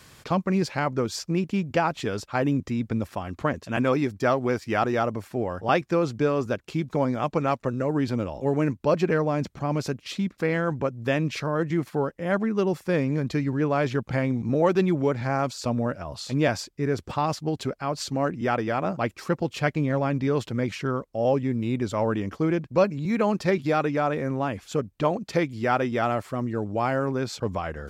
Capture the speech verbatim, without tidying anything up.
Companies have those sneaky gotchas hiding deep in the fine print. And I know you've dealt with yada yada before, like those bills that keep going up and up for no reason at all. Or when budget airlines promise a cheap fare but then charge you for every little thing until you realize you're paying more than you would have somewhere else. And yes, it is possible to outsmart yada yada, like triple checking airline deals to make sure all you need is already included. But you don't take yada yada in life, so don't take yada yada from your wireless provider.